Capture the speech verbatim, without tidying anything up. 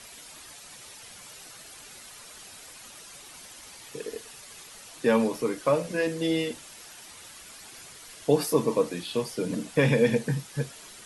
いやもうそれ完全にホストとかと一緒っすよね